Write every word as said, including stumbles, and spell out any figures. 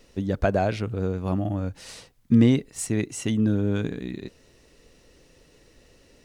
Il n'y a pas d'âge, euh, vraiment. Euh, mais c'est, c'est une... Euh,